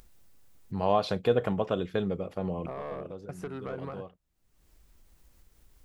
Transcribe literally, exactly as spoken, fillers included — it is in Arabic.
ما هو عشان كده كان بطل الفيلم بقى، فاهم؟ هو البطل اه لازم بس الم... يديله الم... ادوار.